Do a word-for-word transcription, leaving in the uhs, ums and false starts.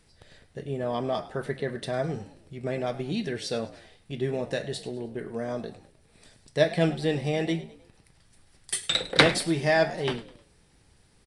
But, you know, I'm not perfect every time, and you may not be either, so you do want that just a little bit rounded. That comes in handy. Next we have a